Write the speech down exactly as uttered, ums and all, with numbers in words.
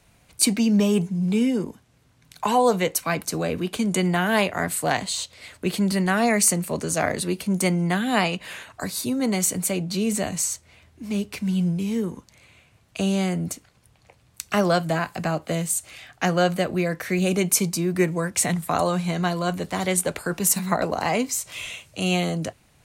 to be made new. All of it's wiped away. We can deny our flesh. We can deny our sinful desires. We can deny our humanness and say, Jesus, make me new. And I love that about this. I love that we are created to do good works and follow him. I love that that is the purpose of our lives. And